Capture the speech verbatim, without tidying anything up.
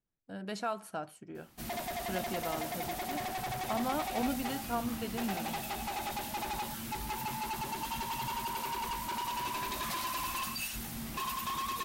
beş altı saat sürüyor. Trafiğe bağlı tabii ki. Ama onu bile tahammül edemiyorum.